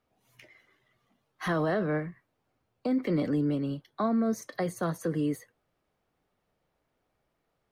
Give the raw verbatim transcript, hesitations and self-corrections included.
However, infinitely many almost isosceles